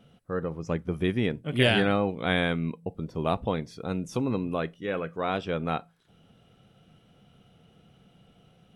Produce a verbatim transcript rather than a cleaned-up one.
heard of was like the Vivian, okay. yeah. you know, um, up until that point. And some of them, like, yeah, like Raja and that.